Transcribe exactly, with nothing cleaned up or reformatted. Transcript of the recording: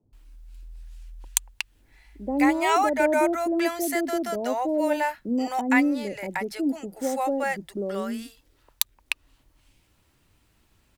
Ganyawo ɖɔɖɔɖo kple ŋusẽdodo dɔwɔƒewo nɔ anyi le Agjekum Kufuor ƒe dukplɔɣi.